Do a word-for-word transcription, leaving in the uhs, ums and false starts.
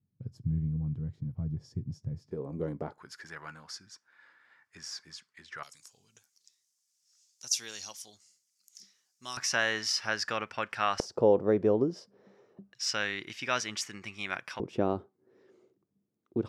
it's moving in one direction. If I just sit and stay still, I'm going backwards because everyone else is, is, is, is driving forward. That's really helpful. Mark Sayers has got a podcast called Rebuilders. So if you guys are interested in thinking about culture, would